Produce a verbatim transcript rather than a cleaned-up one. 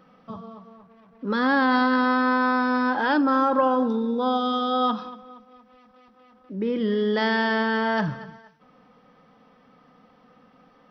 ما أمر الله بالله